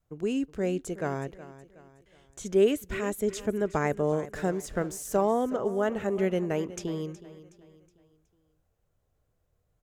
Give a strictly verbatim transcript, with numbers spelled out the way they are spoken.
We pray to God. Today's passage from the Bible comes from Psalm one hundred nineteen.